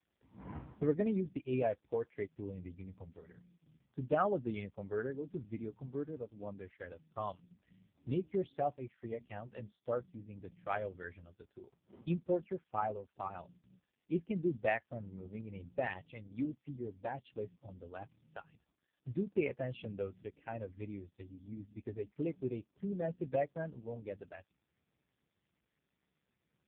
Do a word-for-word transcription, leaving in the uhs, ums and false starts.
So we're going to use the A I portrait tool in the Uniconverter. To download the Uniconverter, go to video converter dot wondershare dot com. Make yourself a free account and start using the trial version of the tool. Import your file or files. It can do background removing in a batch, and you'll see your batch list on the left side. Do pay attention, though, to the kind of videos that you use, because a clip with a too messy background won't get the best.